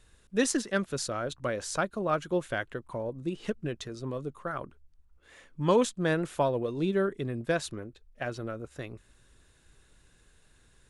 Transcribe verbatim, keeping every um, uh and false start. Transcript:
This is emphasized by a psychological factor called the hypnotism of the crowd. Most men follow a leader in investment as another thing.